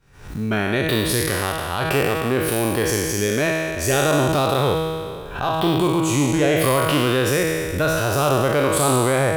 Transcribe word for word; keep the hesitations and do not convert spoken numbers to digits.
میں نے تم سے کہا تھا کہ اپنے فون کے سلسلے میں زیادہ محتاط رہو۔ اب تم کو کچھ یو پی آئی فراڈ کی وجہ سے دس ہزار روپے کا نقصان ہو گیا ہے۔